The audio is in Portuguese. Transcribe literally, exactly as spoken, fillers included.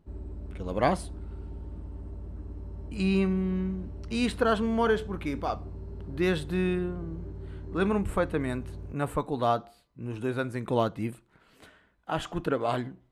Aquele abraço. E, e isto traz memórias porquê? Pá, desde... Lembro-me perfeitamente, na faculdade, nos dois anos em que eu lá tive, acho que o trabalho